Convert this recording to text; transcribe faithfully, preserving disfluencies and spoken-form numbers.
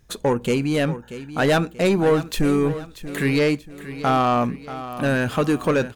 or K V M, I am able to create, um, uh, how do you call it,